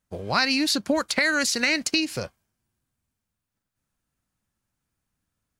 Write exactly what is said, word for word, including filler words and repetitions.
Well, why do you support terrorists and Antifa?